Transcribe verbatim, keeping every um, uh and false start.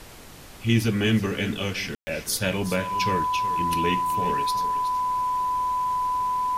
He is a member and usher at Saddleback Church in Lake Forest.